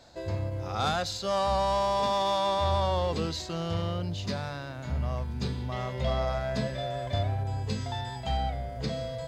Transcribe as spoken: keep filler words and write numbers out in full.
I saw the sunshine of my life.